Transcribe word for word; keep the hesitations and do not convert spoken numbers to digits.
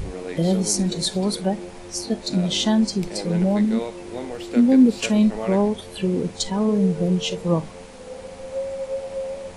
The lady sent his horse back, slept in a shanty till morning, and then the train crawled through a towering bench of rock.